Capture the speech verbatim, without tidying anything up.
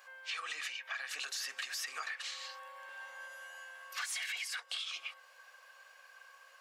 Eu o levei para a Vila dos Hebreus, senhora. Você fez o quê?